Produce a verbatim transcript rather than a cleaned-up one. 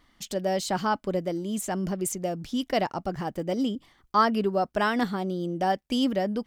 ಮಹಾರಾಷ್ಟ್ರದ ಶಹಾಪುರದಲ್ಲಿ ಸಂಭವಿಸಿದ ಭೀಕರ ಅಪಘಾತದಲ್ಲಿ ಆಗಿರುವ ಪ್ರಾಣಹಾನಿಯಿಂದ ತೀವ್ರ ದುಃಖ